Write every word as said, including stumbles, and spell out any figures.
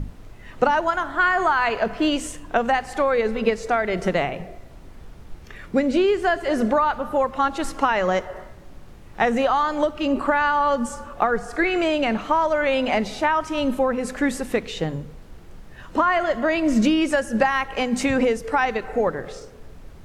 But I want to highlight a piece of that story as we get started today. When Jesus is brought before Pontius Pilate, as the onlooking crowds are screaming and hollering and shouting for his crucifixion, Pilate brings Jesus back into his private quarters.